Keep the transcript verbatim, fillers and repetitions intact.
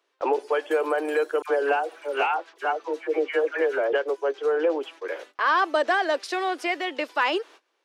અમુક પછી માની લો કે લાખ લાખ લાખ રૂપિયાની શેર છે હજારનું પછી લેવું જ પડે. આ બધા લક્ષણો છે તે ડિફાઇન